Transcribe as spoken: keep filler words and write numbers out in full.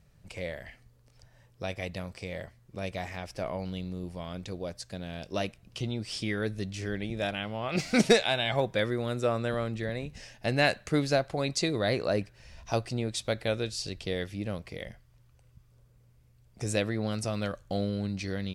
care. Like, I don't care. Like, I have to only move on to what's gonna, like, can you hear the journey that I'm on? And I hope everyone's on their own journey. And that proves that point too, right? Like, how can you expect others to care if you don't care? Because everyone's on their own journey.